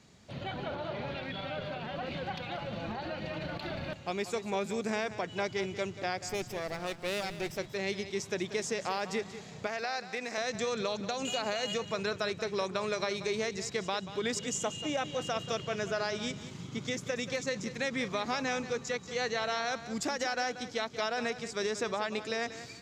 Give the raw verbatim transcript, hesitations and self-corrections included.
हम इस वक्त मौजूद हैं पटना के इनकम टैक्स चौराहे पे। आप देख सकते हैं कि किस तरीके से आज पहला दिन है जो लॉकडाउन का है, जो पंद्रह तारीख तक लॉकडाउन लगाई गई है, जिसके बाद पुलिस की सख्ती आपको साफ तौर पर नज़र आएगी कि किस तरीके से जितने भी वाहन हैं उनको चेक किया जा रहा है, पूछा जा रहा है कि क्या कारण है, किस वजह से बाहर निकले हैं।